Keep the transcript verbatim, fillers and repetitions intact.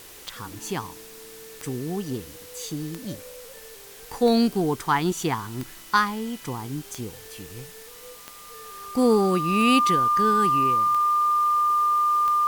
长啸竹影凄异，空谷传响，哀转九绝。故渔者歌曰：